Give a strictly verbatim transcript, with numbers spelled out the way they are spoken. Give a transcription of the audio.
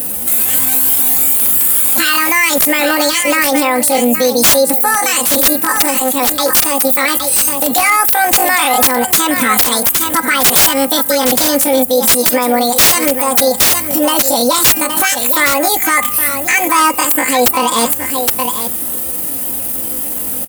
It's tomorrow morning at nine here on Children's B B C. Before that, B B C Pop until eight thirty-five. The Girl from Tomorrow is on ten past eight. Pop Ice at seven fifty and begin Children's B B C tomorrow morning at seven thirty. Pinocchio, yes, the Planet Star, new clock, unveiled. That's not how you spell it, Ed.